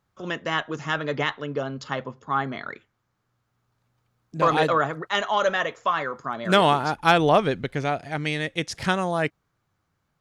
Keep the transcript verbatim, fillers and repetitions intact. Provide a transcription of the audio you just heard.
complement that with having a Gatling gun type of primary. No, or, I, or an automatic fire primary. No, I, I love it because, I, I mean, it's kind of like